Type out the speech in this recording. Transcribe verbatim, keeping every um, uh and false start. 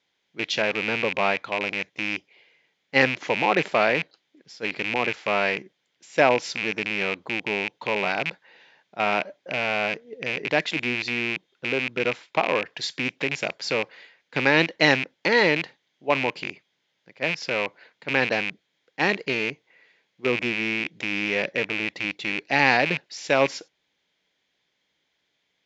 which I remember by calling it the M for modify. So you can modify cells within your Google Colab. Uh, uh, it actually gives you a little bit of power to speed things up. So Command M and one more key. Okay, so Command M and A will give you the uh, ability to add cells